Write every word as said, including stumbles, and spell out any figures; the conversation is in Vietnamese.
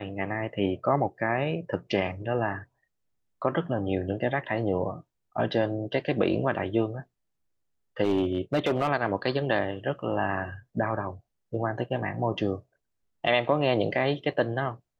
ngày nay thì có một cái thực trạng đó là có rất là nhiều những cái rác thải nhựa ở trên các cái biển và đại dương á. Thì nói chung nó là một cái vấn đề rất là đau đầu liên quan tới cái mảng môi trường. Em em có nghe những cái cái tin đó không?